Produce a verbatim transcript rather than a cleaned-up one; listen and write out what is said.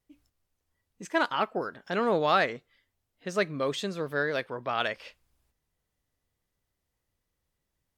He's kind of awkward. I don't know why. His like motions were very like robotic.